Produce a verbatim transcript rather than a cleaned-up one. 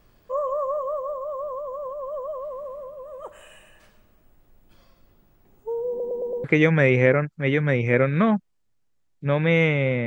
Que ellos me dijeron, ellos me dijeron, no, no me,